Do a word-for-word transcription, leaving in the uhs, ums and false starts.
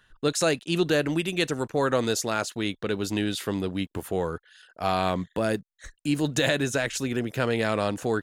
looks like Evil Dead, and we didn't get to report on this last week, but it was news from the week before. Um, but Evil Dead is actually going to be coming out on four